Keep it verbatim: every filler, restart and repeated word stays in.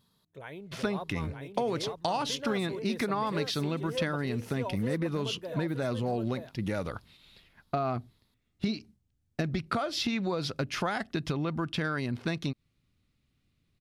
thinking. Oh, it's Austrian economics and libertarian thinking. Maybe those, maybe that was all linked together. Uh, he, and because he was attracted to libertarian thinking,